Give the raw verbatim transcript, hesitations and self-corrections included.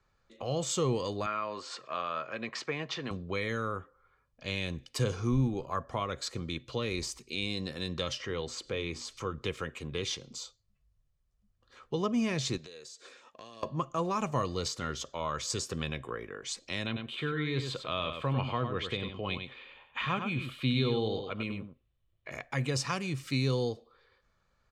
Also allows uh, an expansion in where and to who our products can be placed in an industrial space for different conditions. Well, let me ask you this. Uh, a lot of our listeners are system integrators, and I'm curious uh, from a hardware standpoint, how do you feel, I mean, I guess, how do you feel